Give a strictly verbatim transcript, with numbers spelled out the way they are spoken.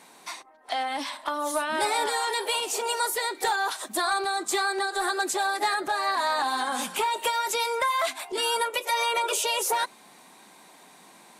alright. 내 눈에 비친 네 모습도 더 멋져. 너도 한번 쳐다봐. 가까워진다 네 눈빛 달리는 게 시선.